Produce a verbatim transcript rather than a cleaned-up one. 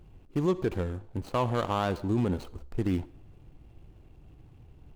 He looked at her and saw her eyes luminous with pity.